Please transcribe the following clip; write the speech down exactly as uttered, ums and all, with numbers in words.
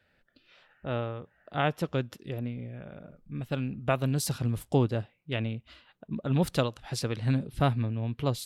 اعتقد يعني مثلا بعض النسخ المفقوده، يعني المفترض بحسب اللي هنا فاهمه من ون بلس